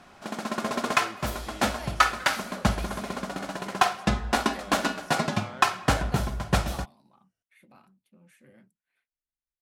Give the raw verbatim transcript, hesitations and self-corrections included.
是吧？就是